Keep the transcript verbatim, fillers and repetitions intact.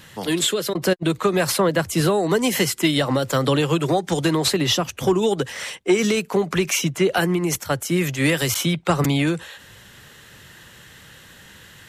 Une soixantaine de commerçants et d'artisans ont manifesté hier matin dans les rues de Rouen pour dénoncer les charges trop lourdes et les complexités administratives du R S I. Parmi eux,